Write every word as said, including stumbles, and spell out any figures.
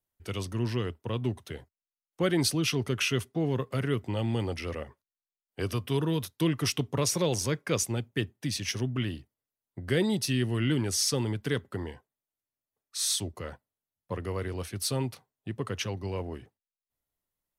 разгружают продукты. Парень слышал, как шеф-повар орет на менеджера. «Этот урод только что просрал заказ на пять тысяч рублей. Гоните его, Леня, с ссаными тряпками». «Сука», – проговорил официант и покачал головой.